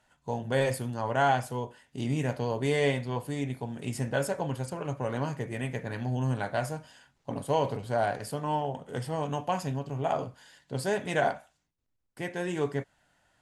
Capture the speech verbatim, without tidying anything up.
con un beso, un abrazo, y mira, todo bien, todo fino, y, com- y sentarse a conversar sobre los problemas que tienen, que tenemos unos en la casa con los otros. O sea, eso no, eso no pasa en otros lados. Entonces, mira, ¿qué te digo?